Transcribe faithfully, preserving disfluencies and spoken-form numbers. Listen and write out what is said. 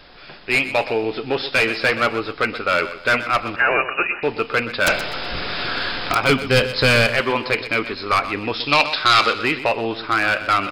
The ink bottles must stay the same level as the printer though. Don't have them flood the printer. I hope that uh, everyone takes notice of that. You must not have these bottles higher than